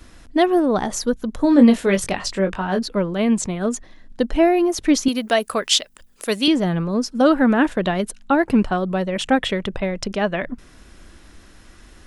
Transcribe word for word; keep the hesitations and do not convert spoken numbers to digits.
Nevertheless, with the pulmoniferous gastropods, or land snails, the pairing is preceded by courtship. For these animals, though hermaphrodites, are compelled by their structure to pair together.